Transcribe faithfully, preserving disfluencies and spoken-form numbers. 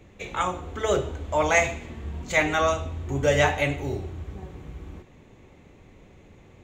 upload oleh channel Budaya N U.